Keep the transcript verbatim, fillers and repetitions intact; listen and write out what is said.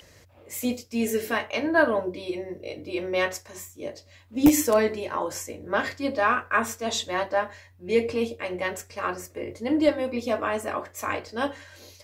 sieht diese Veränderung, die, in, die im März passiert, wie soll die aussehen? Mach dir da Ass der Schwerter wirklich ein ganz klares Bild. Nimm dir möglicherweise auch Zeit, ne?